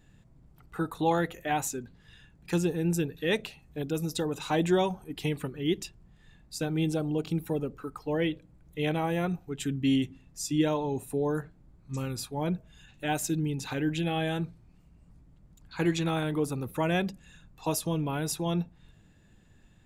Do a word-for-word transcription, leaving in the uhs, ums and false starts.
Perchloric acid. Because it ends in ic and it doesn't start with hydro, it came from eight. So that means I'm looking for the perchlorate anion, which would be C l O four minus one. Acid means hydrogen ion. Hydrogen ion goes on the front end, plus one, minus one.